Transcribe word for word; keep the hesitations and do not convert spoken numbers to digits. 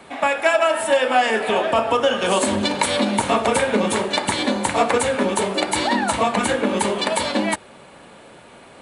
Acábase, maestro, pa' ponerle gozo, pa' ponerle gozo, pa' ponerle gozo, pa' ponerle gozo.